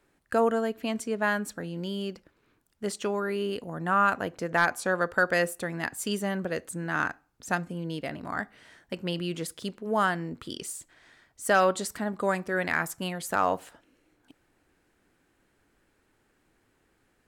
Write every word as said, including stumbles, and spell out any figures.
go to like fancy events where you need this jewelry or not? Like, did that serve a purpose during that season, but it's not something you need anymore? Like maybe you just keep one piece. So just kind of going through and asking yourself,